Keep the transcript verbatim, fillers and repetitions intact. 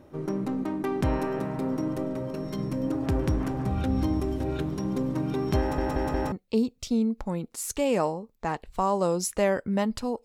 eighteen-point scale that follows their mental